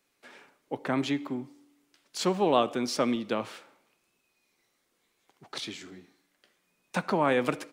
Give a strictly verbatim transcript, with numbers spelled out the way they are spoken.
okamžiku, co volá ten samý dav? Ukřižuj. Taková je vrtka